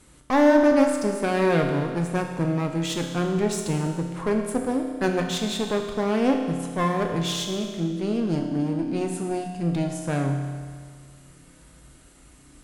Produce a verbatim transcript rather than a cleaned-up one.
All that is desirable is that the mother should understand the principle and that she should apply it as far as she conveniently and easily can do so.